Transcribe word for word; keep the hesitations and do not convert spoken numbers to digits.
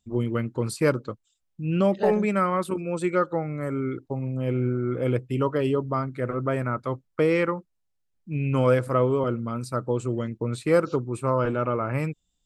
muy buen concierto. No Claro. combinaba su música con el, con el, el estilo que ellos van, que era el vallenato, pero no defraudó. El man sacó su buen concierto, puso a bailar a la gente.